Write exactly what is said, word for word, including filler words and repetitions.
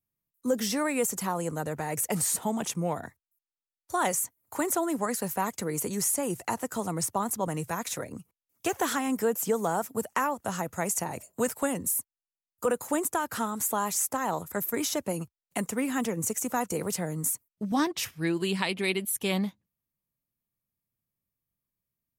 luxurious Italian leather bags, and so much more. Plus, Quince only works with factories that use safe, ethical, and responsible manufacturing. Get the high-end goods you'll love without the high price tag with Quince. Go to quince.com slash style for free shipping and three sixty-five day returns. Want truly hydrated skin?